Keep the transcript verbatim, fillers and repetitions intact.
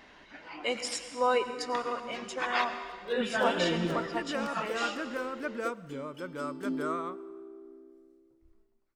Exploit total internal reflection for catching fish.